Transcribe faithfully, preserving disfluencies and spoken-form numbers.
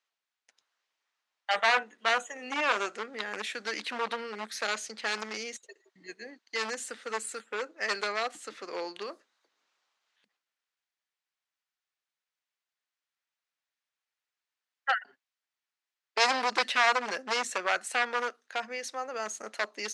Ya, ben ben seni niye aradım? Yani, şurada iki modum yükselsin, kendimi iyi hissedeyim dedim. Gene sıfıra sıfır, elde var sıfır oldu. Benim burada kârım ne? Neyse, hadi sen bana kahveyi ısmarla, ben sana tatlıyı